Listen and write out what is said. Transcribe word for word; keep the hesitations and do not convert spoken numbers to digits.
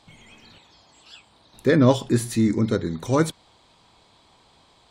Dennoch ist sie unter den Kreuz